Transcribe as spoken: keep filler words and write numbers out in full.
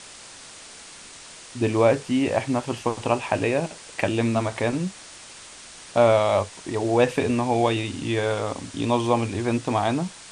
دلوقتي احنا في الفترة الحالية كلمنا مكان آه، ووافق ان هو ي- ي- ينظم الايفنت معانا.